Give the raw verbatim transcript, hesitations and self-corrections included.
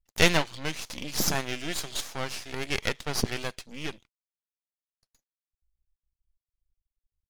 Dennoch möchte ich seine Lösungsvorschläge etwas relativieren.